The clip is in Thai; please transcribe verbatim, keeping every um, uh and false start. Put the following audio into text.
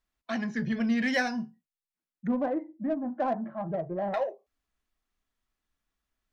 อ่านหนังสือพิมพ์วันนี้หรือยังรู้ไหมเรื่องน้ำตาลข่าวใหญ่ไปแล้ว